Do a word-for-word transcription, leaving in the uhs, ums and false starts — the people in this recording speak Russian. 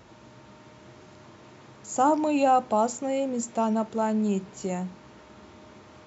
самые опасные места на планете